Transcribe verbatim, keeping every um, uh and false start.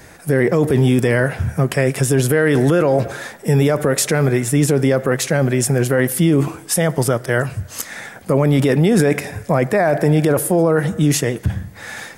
very open U there, okay, because there's very little in the upper extremities. These are the upper extremities, and there's very few samples up there. But when you get music like that, then you get a fuller U shape.